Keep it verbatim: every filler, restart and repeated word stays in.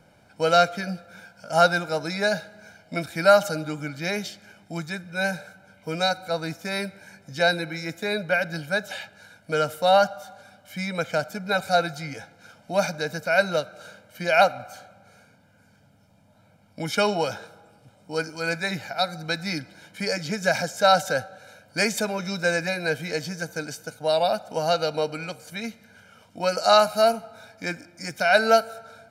ولكن هذه القضية من خلال صندوق الجيش وجدنا هناك قضيتين جانبيتين بعد الفتح ملفات في مكاتبنا الخارجية، واحدة تتعلق في عقد مشوه ولديه عقد بديل في أجهزة حساسة ليس موجودة لدينا في أجهزة الاستخبارات، وهذا ما بلغت فيه، والآخر يتعلق